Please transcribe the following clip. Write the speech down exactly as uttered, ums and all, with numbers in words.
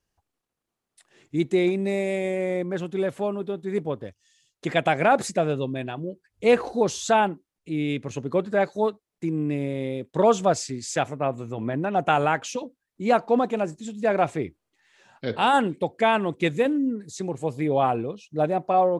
είτε είναι μέσω τηλεφώνου, είτε οτιδήποτε, και καταγράψει τα δεδομένα μου, έχω σαν η προσωπικότητα, έχω την ε, πρόσβαση σε αυτά τα δεδομένα να τα αλλάξω ή ακόμα και να ζητήσω τη διαγραφή. Ε. Αν το κάνω και δεν συμμορφωθεί ο άλλος, δηλαδή αν πάω